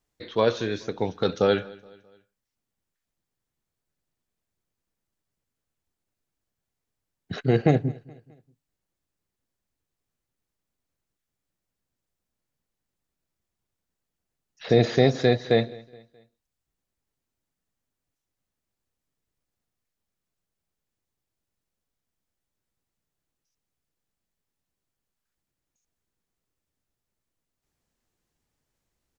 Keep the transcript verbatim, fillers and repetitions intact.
O que tu achas desta convocatória? Sim, sim, sim, sim.